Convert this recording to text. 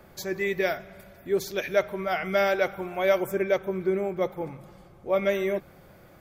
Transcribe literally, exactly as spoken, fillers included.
سديدا يصلح لكم أعمالكم ويغفر لكم ذنوبكم ومن يطع